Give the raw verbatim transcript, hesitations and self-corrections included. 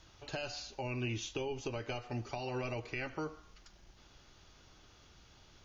tests on these stoves that I got from Colorado Camper.